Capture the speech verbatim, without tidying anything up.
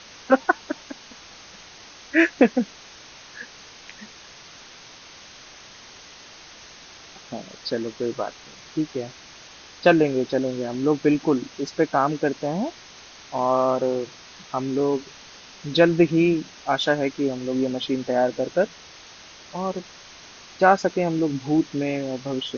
हाँ चलो कोई बात नहीं, ठीक है। चलेंगे चलेंगे हम लोग, बिल्कुल इस पे काम करते हैं। और हम लोग जल्द ही, आशा है कि हम लोग ये मशीन तैयार कर कर और जा सके हम लोग भूत में और भविष्य